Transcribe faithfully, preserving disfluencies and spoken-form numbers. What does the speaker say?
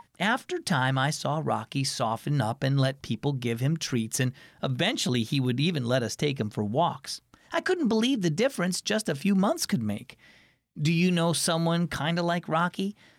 After time, I saw Rocky soften up and let people give him treats, and eventually he would even let us take him for walks. I couldn't believe the difference just a few months could make. Do you know someone kind of like Rocky?